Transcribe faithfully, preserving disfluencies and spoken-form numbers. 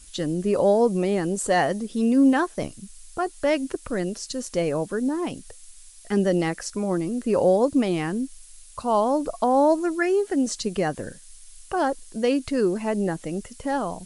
question, the old man said he knew nothing, but begged the prince to stay overnight. And the next morning the old man called all the ravens together, but they too had nothing to tell.